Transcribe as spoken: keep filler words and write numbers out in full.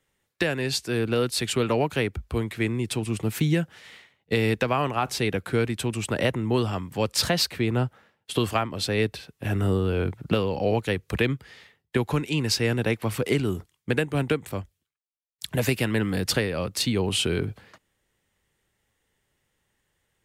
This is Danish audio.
dernæst øh, lavet et seksuelt overgreb på en kvinde i to tusind og fire. Øh, der var jo en retssag, der kørte i to tusind og atten mod ham, hvor tres kvinder stod frem og sagde, at han havde øh, lavet overgreb på dem. Det var kun en af sagerne, der ikke var forældet. Men den blev han dømt for. Der fik han mellem tre og ti års øh,